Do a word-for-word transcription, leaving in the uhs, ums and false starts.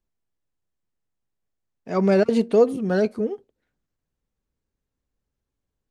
É o melhor de todos, melhor que um?